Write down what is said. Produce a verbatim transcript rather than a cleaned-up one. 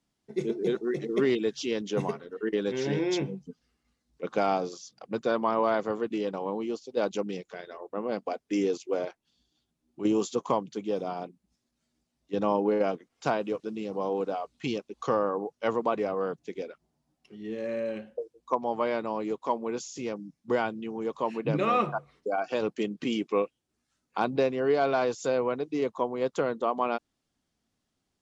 it, it, it really changed, man. It really mm. changed. Because I tell my wife every day, you know, when we used to do Jamaica, you know, remember days where we used to come together and, you know, we are tidy up the neighborhood, uh, paint the curb, everybody are work together. Yeah. Come over here, you know, you come with the same brand new, you come with them, no. They are helping people. And then you realize uh, when the day come, when you turn to a man,